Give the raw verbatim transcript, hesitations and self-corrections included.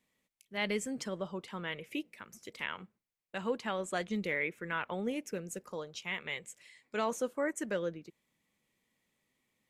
That is until the Hotel Magnifique comes to town. The hotel is legendary for not only its whimsical enchantments, but also for its ability to